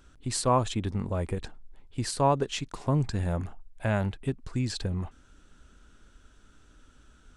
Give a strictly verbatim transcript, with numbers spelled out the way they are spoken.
He saw she didn't like it. He saw that she clung to him, and it pleased him.